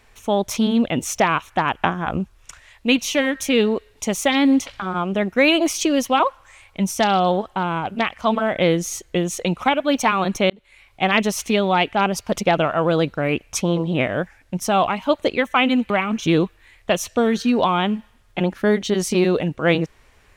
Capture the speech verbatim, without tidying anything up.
full team and staff that um, made sure to to send um, their greetings to you as well. And so uh, Matt Comer is is incredibly talented, and I just feel like God has put together a really great team here. And so I hope that you're finding around you that spurs you on and encourages you and brings